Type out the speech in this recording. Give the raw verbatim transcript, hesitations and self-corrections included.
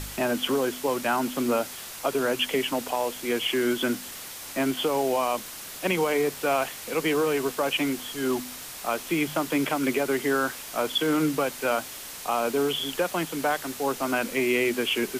and it's really slowed down some of the other educational policy issues. And and so uh, anyway, it, uh, it'll be really refreshing to uh, see something come together here uh, soon. But uh, uh, there was definitely some back and forth on that A A this,